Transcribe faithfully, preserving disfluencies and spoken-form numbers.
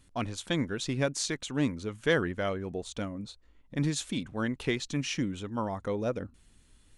On his fingers he had six rings of very valuable stones, and his feet were encased in shoes of Morocco leather.